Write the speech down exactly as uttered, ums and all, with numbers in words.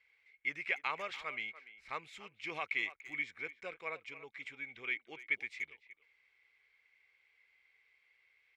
এদিকে আমার স্বামী শামসুজ্জোহাকে পুলিশ গ্রেফতার করার জন্য কিছুদিন ধরেই ওৎ পেতেছিল।